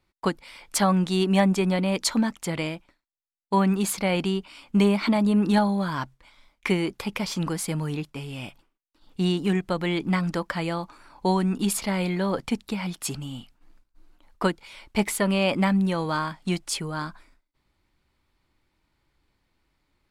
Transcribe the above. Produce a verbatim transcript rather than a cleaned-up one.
곧 정기 면제년의 초막절에 온 이스라엘이 내 하나님 여호와 앞 그 택하신 곳에 모일 때에 이 율법을 낭독하여 온 이스라엘로 듣게 할지니 곧 백성의 남녀와 유치와